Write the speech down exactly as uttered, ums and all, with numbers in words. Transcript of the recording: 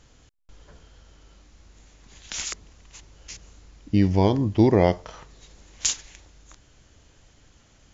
иван дурак